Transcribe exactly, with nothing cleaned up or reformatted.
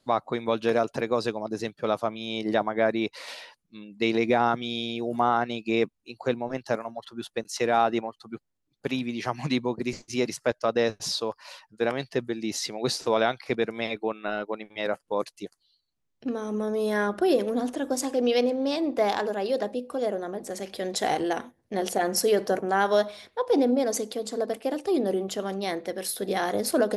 va a coinvolgere altre cose come ad esempio la famiglia, magari mh, dei legami umani che in quel momento erano molto più spensierati, molto più privi, diciamo, di ipocrisia rispetto adesso. Veramente bellissimo. Questo vale anche per me con, con i miei rapporti. Mamma mia, poi un'altra cosa che mi viene in mente, allora io da piccola ero una mezza secchioncella, nel senso io tornavo, ma poi nemmeno secchioncella perché in realtà io non rincevo a niente per studiare, solo che